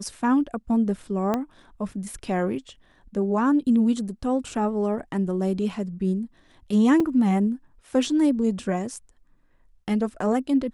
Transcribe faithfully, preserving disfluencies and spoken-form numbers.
was found upon the floor of this carriage, the one in which the tall traveller and the lady had been, a young man, fashionably dressed, and of elegant